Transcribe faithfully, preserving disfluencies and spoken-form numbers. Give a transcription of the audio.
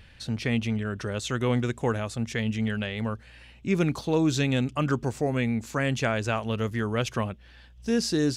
and changing your address, or going to the courthouse and changing your name, or even closing an underperforming franchise outlet of your restaurant. This is